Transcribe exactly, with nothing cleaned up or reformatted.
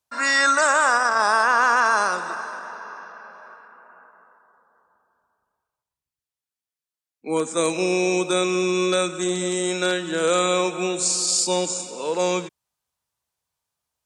وثمود الذين جابوا الصخر